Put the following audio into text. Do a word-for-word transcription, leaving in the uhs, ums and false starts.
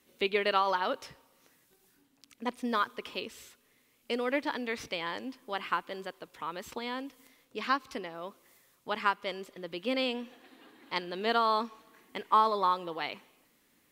figured it all out. That's not the case. In order to understand what happens at the Promised Land, you have to know what happens in the beginning and in the middle and all along the way.